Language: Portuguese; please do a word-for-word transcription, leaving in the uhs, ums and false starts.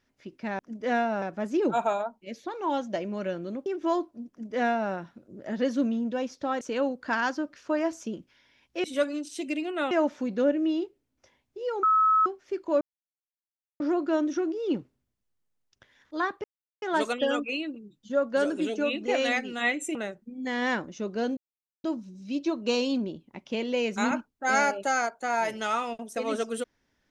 fica uh, vazio. Uhum. É só nós daí morando no... E vou, uh, resumindo a história, seu caso que foi assim. Esse joguinho de tigrinho, não. Eu fui dormir e o ficou jogando joguinho. Lá pelas jogando tantas, joguinho? Jogando jo- videogame. Não, é assim, né? Não, jogando videogame. Aqueles... Ah, tá, é, tá, tá. Não, você falou jogo,